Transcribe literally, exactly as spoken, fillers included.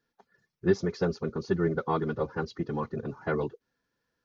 This makes sense when considering the argument of Hans Peter Martin and Harold